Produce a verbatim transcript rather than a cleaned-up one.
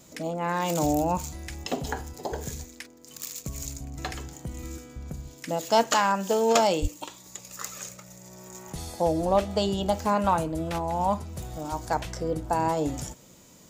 ง่ายๆหนูแล้วก็ตามด้วยผงรสดีนะคะหน่อยหนึ่งเนาะเดี๋ยวเอากลับคืนไป